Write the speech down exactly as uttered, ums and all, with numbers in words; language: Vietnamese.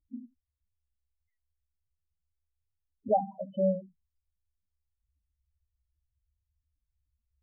Dạ, ok.